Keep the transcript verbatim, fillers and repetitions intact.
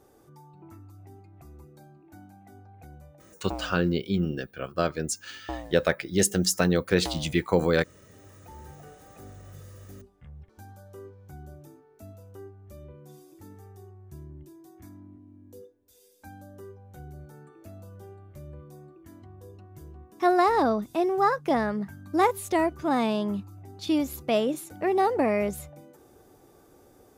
Totalnie inny, prawda? Więc ja tak jestem w stanie określić wiekowo, jak Hello and welcome. Let's start playing. Choose space or numbers.